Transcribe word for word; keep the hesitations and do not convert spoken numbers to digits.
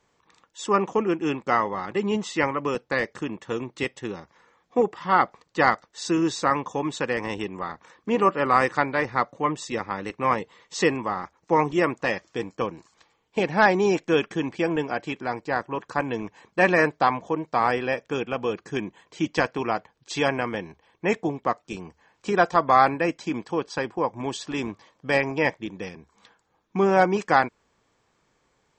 ส่วนคนอื่นๆกล่าวว่าได้ยินเสียงระเบิดแตกขึ้นถึงเจ็ดเทื่อรูปภาพจากสื่อสังคมแสดงให้เห็นว่ามีรถหลายคันได้รับความเสียหายเล็กน้อยเช่นว่าปองเยี่ยมแตกเป็นต้นเหตุร้ายนี้เกิดขึ้นเพียงหนึ่งอาทิตย์หลังจากรถคันหนึ่งได้แล่นต่ำคนตายและเกิดระเบิดขึ้นที่จัตุรัสเจียนาเมนในกรุงปักกิ่งที่รัฐบาลได้ทิ่มโทษใส่พวกมุสลิมแบ่งแยกดินแดนเมื่อมีการ